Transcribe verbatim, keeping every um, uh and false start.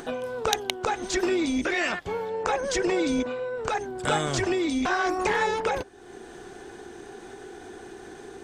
What what you need? What you need? What what you need?